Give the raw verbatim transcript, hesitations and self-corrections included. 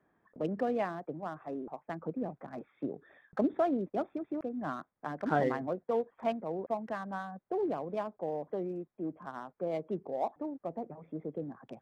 永居啊，定話係學生，佢都有介紹，咁所以有少少驚訝啊！咁同埋我亦都聽到坊間啦，都有呢一個對調查嘅結果，都覺得有少少驚訝嘅。